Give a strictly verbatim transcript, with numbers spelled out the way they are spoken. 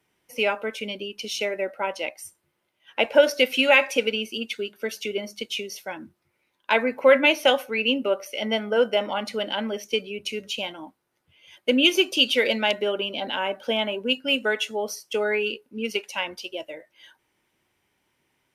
the opportunity to share their projects. I post a few activities each week for students to choose from. I record myself reading books and then load them onto an unlisted YouTube channel. The music teacher in my building and I plan a weekly virtual story music time together.